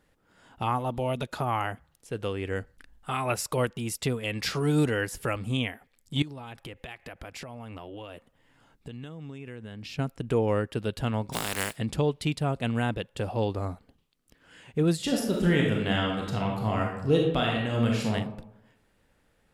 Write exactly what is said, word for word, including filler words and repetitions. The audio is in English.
"All aboard the car," said the leader. "I'll escort these two intruders from here. You lot get back to patrolling the wood." The gnome leader then shut the door to the tunnel glider and told T-Talk and Rabbit to hold on. It was just the three of them now in the tunnel car, lit by a gnomish lamp.